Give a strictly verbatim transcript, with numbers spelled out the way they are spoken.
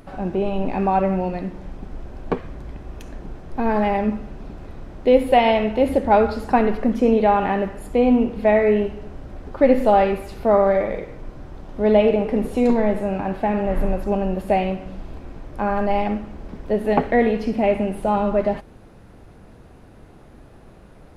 and being a modern woman. And um, this um, this approach has kind of continued on, and it's been very criticised for relating consumerism and feminism as one and the same. And um, there's an early two thousands song by